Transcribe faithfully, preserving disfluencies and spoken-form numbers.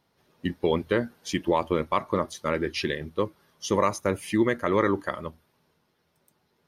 Il ponte, situato nel Parco nazionale del Cilento, sovrasta il fiume Calore Lucano.